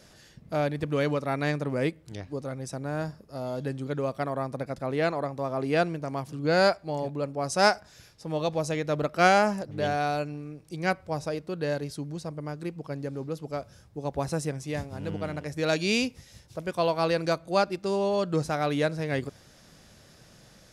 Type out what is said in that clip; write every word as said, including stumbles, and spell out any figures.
Uh, nitip doanya buat Rana yang terbaik, yeah. buat Rana di sana uh, dan juga doakan orang terdekat kalian, orang tua kalian, minta maaf juga mau yeah. bulan puasa, semoga puasa kita berkah. Amin. Dan ingat puasa itu dari subuh sampai maghrib, bukan jam dua belas buka buka puasa siang-siang. Anda hmm. bukan anak S D lagi, tapi kalau kalian gak kuat itu dosa kalian, saya gak ikut.